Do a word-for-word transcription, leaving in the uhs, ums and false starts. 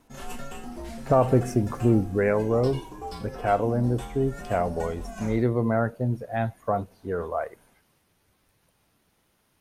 Topics include railroads, the cattle industry, cowboys, Native Americans, and frontier life.